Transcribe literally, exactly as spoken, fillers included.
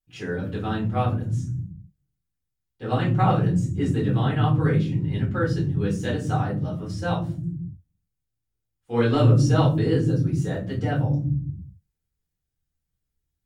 Picture of divine providence. Divine providence is the divine operation in a person who has set aside love of self. For love of self is, as we said, the devil.